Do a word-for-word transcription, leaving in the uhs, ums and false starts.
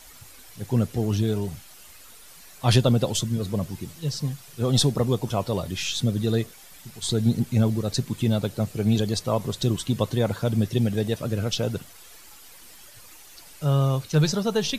jako nepoložil a že tam je ta osobní vazba na Putina. Jasně. Že oni jsou opravdu jako přátelé. Když jsme viděli tu poslední inauguraci Putina, tak tam v první řadě stál prostě ruský patriarcha Dmitrij Medveděv a Gerhard Schröder. Uh, chtěl bych se dostat ještě